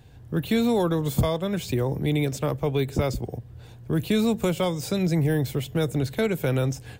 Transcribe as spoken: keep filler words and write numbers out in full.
The recusal order was filed under seal, meaning it's not publicly accessible. The recusal pushed off the sentencing hearings for Smith and his co-defendants,